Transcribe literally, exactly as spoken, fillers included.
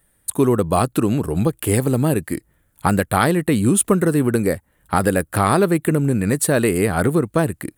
ஸ்கூலோட பாத்ரூம் ரொம்ப கேவலமா இருக்கு. அந்த டாய்லெட்டை யூஸ் பண்றதை விடுங்க, அதுல கால வைக்கணும்னு நினைச்சாலே அருவருப்பா இருக்கு.